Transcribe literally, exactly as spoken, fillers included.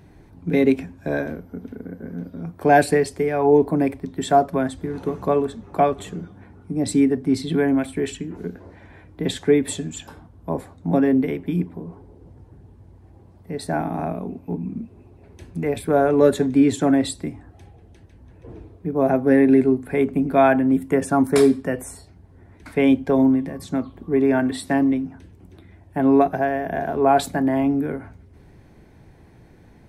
Vedic uh, classes, they are all connected to Sattva and spiritual culture. You can see that this is very much descriptions of modern day people. There's, uh, there's uh, lots of dishonesty. People have very little faith in God, and if there's some faith, that's faith only, that's not really understanding. And uh, lust and anger.